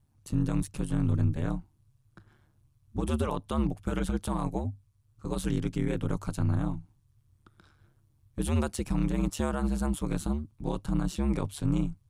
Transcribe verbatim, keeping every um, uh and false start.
진정시켜주는 노래인데요. 모두들 어떤 목표를 설정하고 그것을 이루기 위해 노력하잖아요. 요즘같이 경쟁이 치열한 세상 속에선 무엇 하나 쉬운 게 없으니